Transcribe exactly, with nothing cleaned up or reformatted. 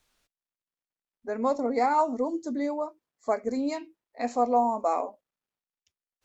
Der moat royaal rûmte bliuwe foar grien en foar lânbou.